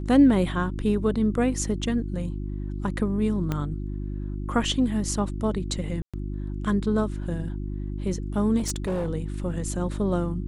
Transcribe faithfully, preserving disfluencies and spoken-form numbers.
Then mayhap he would embrace her gently, like a real man, crushing her soft body to him, and love her, his ownest girlie, for herself alone.